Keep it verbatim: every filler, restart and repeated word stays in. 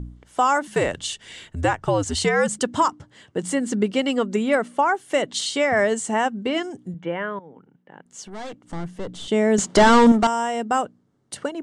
Farfetch. That caused the shares to pop. But since the beginning of the year, Farfetch shares have been down. That's right. Farfetch shares down by about twenty percent.